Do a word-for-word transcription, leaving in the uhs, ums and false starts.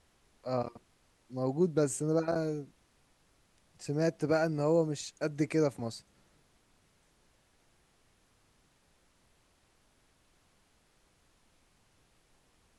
اه موجود، بس انا بقى سمعت بقى ان هو مش قد كده في مصر.